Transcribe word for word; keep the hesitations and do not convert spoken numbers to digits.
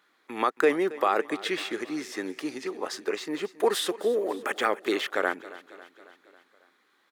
مقامی پارک چھ شہری زندگی ہز وسط رش نش پرسکون بچاو پیش کران۔